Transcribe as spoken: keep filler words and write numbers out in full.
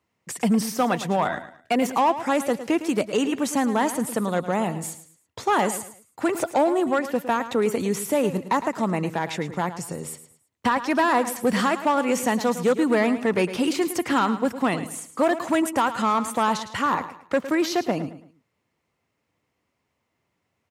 and so much more. And is all priced at fifty to eighty percent less than similar brands. Plus, Quince only works with factories that use safe and ethical manufacturing practices. Pack your bags with high-quality essentials you'll be wearing for vacations to come with Quince. Go to quince.com slash pack for free shipping.